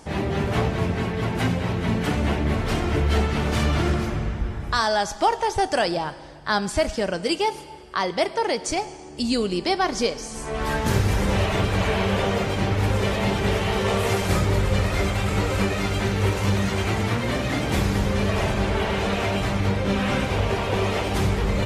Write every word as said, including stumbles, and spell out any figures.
A les portes de Troia, amb Sergio Rodríguez, Alberto Reche i Oliver Vergés.